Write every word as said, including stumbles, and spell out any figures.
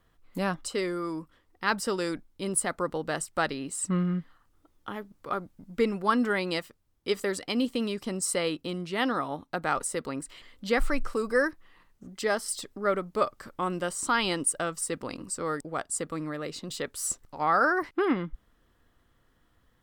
yeah. to absolute inseparable best buddies. Mm-hmm. I, I've been wondering if, if there's anything you can say in general about siblings. Jeffrey Kluger just wrote a book on the science of siblings, or what sibling relationships are. Hmm.